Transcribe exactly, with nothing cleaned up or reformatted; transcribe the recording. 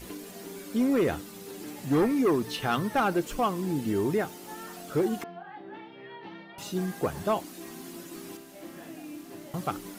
因为啊，拥有强大的创意流量和一个新管道方法